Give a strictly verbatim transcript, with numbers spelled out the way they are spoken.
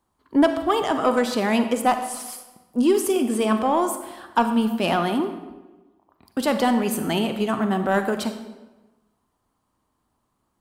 And the point of oversharing is that you see examples of me failing, which I've done recently. If you don't remember, go check